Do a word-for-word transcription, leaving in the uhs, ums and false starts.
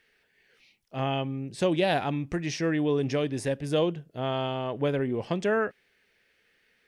Um, so yeah, I'm pretty sure you will enjoy this episode, uh, whether you're a hunter